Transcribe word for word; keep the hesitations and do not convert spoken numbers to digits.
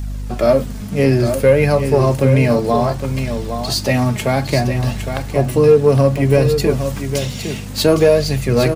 about. It is very helpful, helping me a lot to stay on track, and hopefully it will help you guys too. So guys, if you like